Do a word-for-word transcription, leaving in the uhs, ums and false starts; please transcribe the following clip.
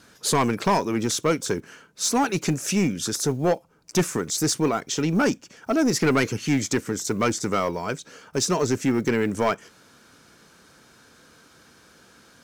Simon Clarke that we just spoke to, slightly confused as to what difference this will actually make. I don't think it's going to make a huge difference to most of our lives. It's not as if you were going to invite